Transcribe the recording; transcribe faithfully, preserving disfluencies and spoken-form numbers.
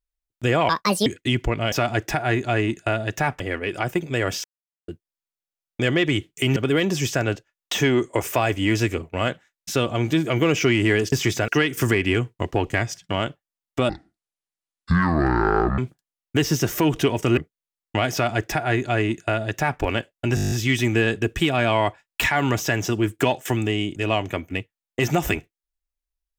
They are. Uh, as you, you point out, so I, ta I, I, uh, I tap here, right? I think they are standard. They're maybe, in, but they're industry standard two or five years ago, right? So I'm, I'm going to show you here. It's industry standard. Great for radio or podcast, right? But here I am. This is a photo of the lip, right? So I, ta I, I, uh, I tap on it, and this is using the, the P I R camera sensor that we've got from the, the alarm company. It's nothing.